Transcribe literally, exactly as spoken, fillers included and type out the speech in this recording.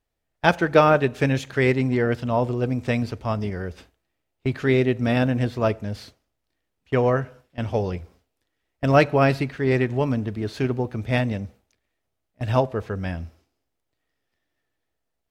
After God had finished creating the earth and all the living things upon the earth, he created man in his likeness, pure and holy. And likewise he created woman to be a suitable companion and helper for man.